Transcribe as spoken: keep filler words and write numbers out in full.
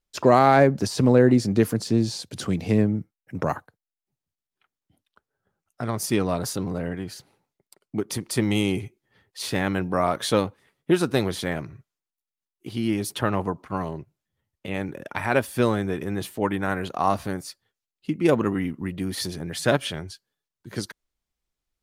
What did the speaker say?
describe the similarities and differences between him and Brock? I don't see a lot of similarities. But to, to me, Sham and Brock. So here's the thing with Sham. He is turnover prone. And I had a feeling that in this 49ers offense, he'd be able to re- reduce his interceptions because